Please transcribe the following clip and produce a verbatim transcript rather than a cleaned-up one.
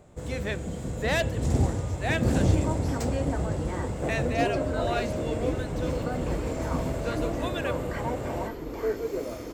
give him that importance, that chashivas. And that applies to a woman too. Does a woman